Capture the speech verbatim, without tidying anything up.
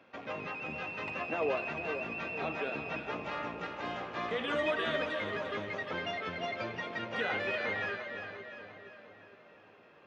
Now what? I'm done. Can't do no more damage. Get out of here.